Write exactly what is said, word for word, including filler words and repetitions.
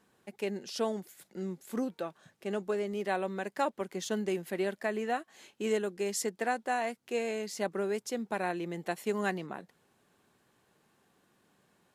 que son frutos que no pueden ir a los mercados porque son de inferior calidad, y de lo que se trata es que se aprovechen para alimentación animal.